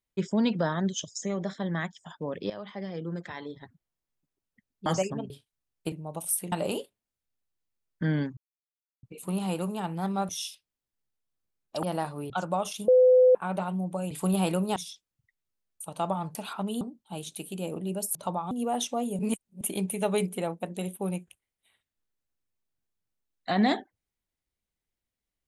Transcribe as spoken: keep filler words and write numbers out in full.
تليفونك بقى عنده شخصية ودخل معاكي في حوار، ايه اول حاجة هيلومك عليها يعني اصلا؟ دايما لما بفصل على ايه، امم. تليفوني هيلومني على ان انا ما بش. يا لهوي، اربعة وعشرين قاعده على الموبايل، تليفوني هيلومني عش. فطبعا ترحمين هيشتكي لي، هيقول لي بس طبعا بقى شويه انت انت طب انت لو كان تليفونك. انا